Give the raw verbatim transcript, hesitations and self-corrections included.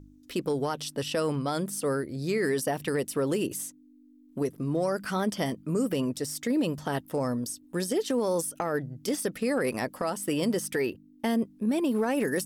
People watch the show months or years after its release. With more content moving to streaming platforms, residuals are disappearing across the industry, and many writers